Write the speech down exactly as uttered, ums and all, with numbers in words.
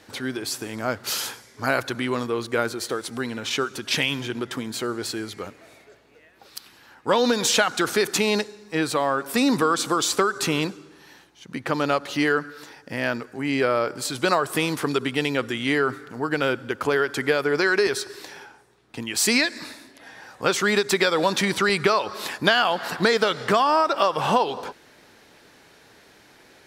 through this thing. I might have to be one of those guys that starts bringing a shirt to change in between services, but Romans chapter fifteen is our theme verse, verse thirteen. Should be coming up here. And we uh, this has been our theme from the beginning of the year, and we're going to declare it together. There it is. Can you see it? Let's read it together. One, two, three, go. Now, may the God of hope